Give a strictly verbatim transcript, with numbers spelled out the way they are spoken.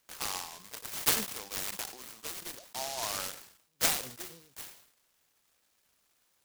um, installation that was rated R that didn't